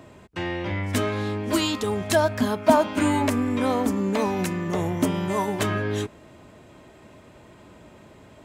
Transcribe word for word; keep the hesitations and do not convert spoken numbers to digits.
We don't talk about Bruno, no, no, no.